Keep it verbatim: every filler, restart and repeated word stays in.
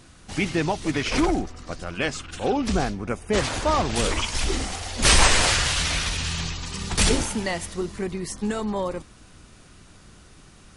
Beat them up with a shoe, but a less bold man would have fared far worse. This nest will produce no more of...